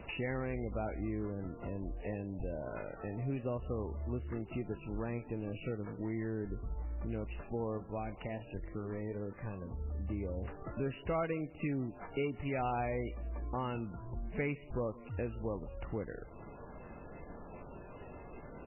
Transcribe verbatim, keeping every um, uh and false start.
sharing about you and and and uh, and who's also listening to you that's ranked in a sort of weird, you know, explorer, broadcaster, creator kind of deal. They're starting to A P I on Facebook as well as Twitter.